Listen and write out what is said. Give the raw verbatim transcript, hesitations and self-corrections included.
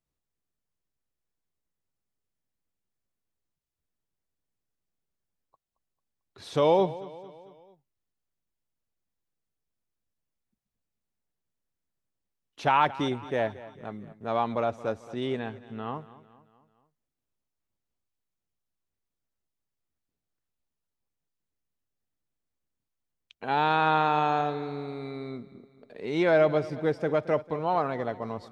So, Chucky, che è la, la bambola assassina, no? Ah, io la roba su questa qua troppo nuova non è che la conosco.